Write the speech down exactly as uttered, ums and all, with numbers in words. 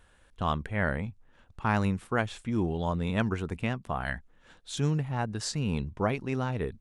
Tom Perry, piling fresh fuel on the embers of the campfire, soon had the scene brightly lighted